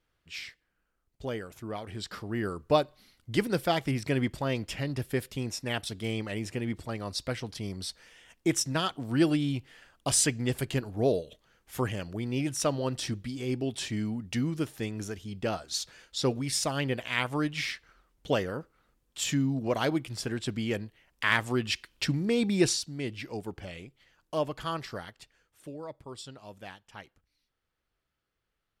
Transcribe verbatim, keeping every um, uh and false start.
player throughout his career. But given the fact that he's going to be playing ten to fifteen snaps a game and he's going to be playing on special teams, it's not really a significant role for him. We needed someone to be able to do the things that he does. So we signed an average player to what I would consider to be an average to maybe a smidge overpay of a contract for a person of that type.